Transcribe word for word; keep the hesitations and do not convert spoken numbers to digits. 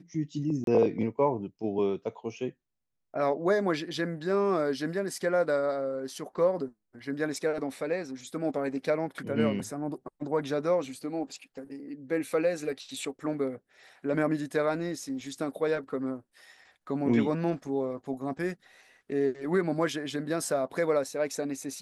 tu utilises euh, une corde pour euh, t'accrocher? Alors ouais, moi j'ai- j'aime bien, euh, j'aime bien l'escalade euh, sur corde. J'aime bien l'escalade en falaise. Justement, on parlait des calanques tout à l'heure. Moi, Hmm. c'est un endro- endroit que j'adore justement parce que tu as des belles falaises là qui surplombent euh, la mer Méditerranée. C'est juste incroyable comme, euh, comme Oui. environnement pour, euh, pour grimper. Et, et oui, moi, moi j'ai- j'aime bien ça. Après, voilà, c'est vrai que ça nécessite